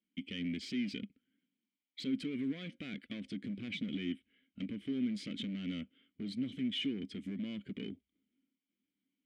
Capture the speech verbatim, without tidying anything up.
game this season. So to have arrived back after compassionate leave and perform in such a manner was nothing short of remarkable.